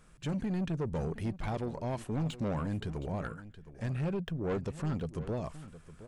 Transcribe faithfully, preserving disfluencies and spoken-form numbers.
Jumping into the boat, he paddled off once more into the water and headed toward the front of the bluff.